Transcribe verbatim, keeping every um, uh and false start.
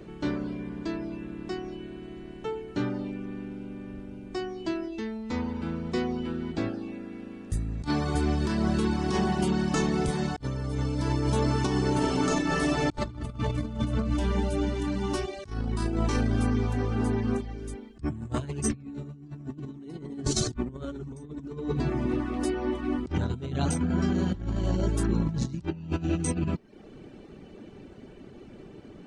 Così